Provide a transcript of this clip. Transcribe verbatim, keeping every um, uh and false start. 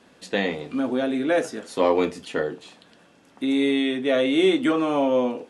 Staying. Me voy a la iglesia. So I went to church. Y de ahí yo no